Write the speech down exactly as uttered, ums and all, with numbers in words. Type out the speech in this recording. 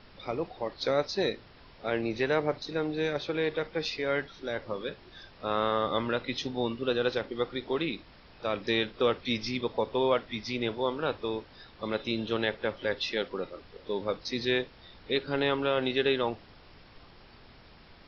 ভালো খরচা আছে। আর নিজেরা ভাবছিলাম যে আসলে এটা একটা শেয়ার্ড ফ্ল্যাট হবে। আহ, আমরা কিছু বন্ধুরা যারা চাকরি বাকরি করি, তাদের তো আর পিজি বা কত আর পিজি নেব আমরা তো, আমরা তিনজনে একটা ফ্ল্যাট শেয়ার করে থাকবো। তো ভাবছি যে এখানে আমরা নিজেরাই রং